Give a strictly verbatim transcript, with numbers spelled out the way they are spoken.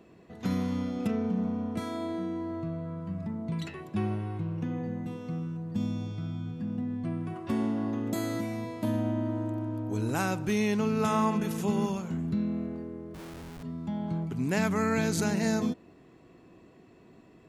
Well, I've been alone before, but never as I am.